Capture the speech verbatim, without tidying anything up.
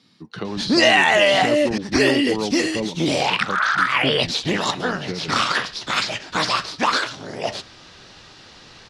coincided with several real-world developments that helped